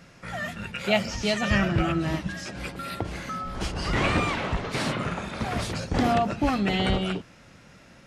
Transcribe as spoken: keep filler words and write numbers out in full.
Yes, he has a hammer on that. Oh, poor May.